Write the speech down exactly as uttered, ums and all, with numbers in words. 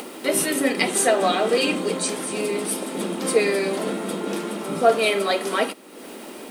This is an X L R lead, which is used to plug in like mic